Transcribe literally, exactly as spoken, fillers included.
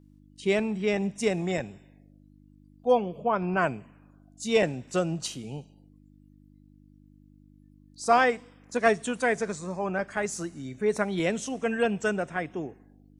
天天见面，共患难，见真情。在这个就在这个时候呢，开始以非常严肃跟认真的态度